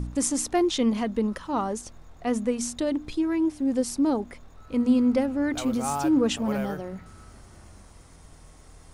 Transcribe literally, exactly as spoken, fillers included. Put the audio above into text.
The suspension had been caused as they stood peering through the smoke in the endeavor to distinguish one another.